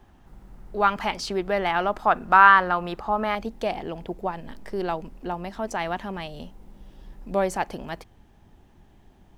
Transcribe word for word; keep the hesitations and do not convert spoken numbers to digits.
วางแผนชีวิตไว้แล้วเราผ่อนบ้านเรามีพ่อแม่ที่แก่ลงทุกวันอะคือเราเราไม่เข้าใจว่าทำไมบริษัทถึงมา